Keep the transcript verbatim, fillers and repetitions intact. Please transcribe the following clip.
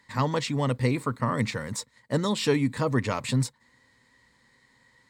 how much you want to pay for car insurance, and they'll show you coverage options